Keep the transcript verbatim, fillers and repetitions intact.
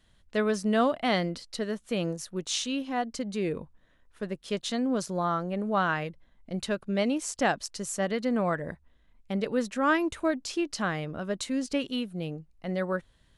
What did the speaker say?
There was no end to the things which she had to do, for the kitchen was long and wide, and took many steps to set it in order, and it was drawing toward tea-time of a Tuesday evening, and there were